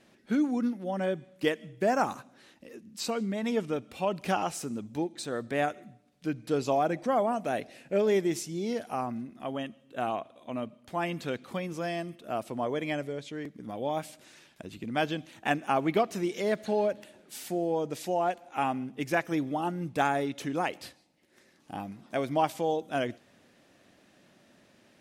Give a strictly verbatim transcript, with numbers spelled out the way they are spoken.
Who wouldn't want to get better? So many of the podcasts and the books are about the desire to grow, aren't they? Earlier this year, um, I went uh, on a plane to Queensland uh, for my wedding anniversary with my wife, as you can imagine. And uh, we got to the airport for the flight um, exactly one day too late. Um, that was my fault. And